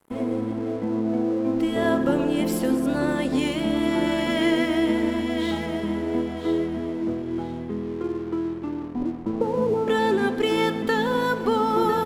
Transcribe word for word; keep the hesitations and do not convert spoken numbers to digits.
Ты обо мне все знаешь, про напред тобой